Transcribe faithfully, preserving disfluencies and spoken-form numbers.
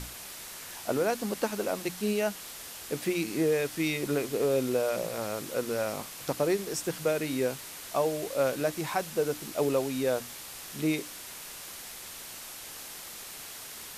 الولايات المتحدة الأمريكية في في التقارير الاستخبارية أو التي حددت الأولويات